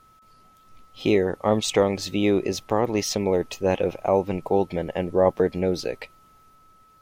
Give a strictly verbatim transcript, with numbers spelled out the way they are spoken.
Here, Armstrong's view is broadly similar to that of Alvin Goldman and Robert Nozick.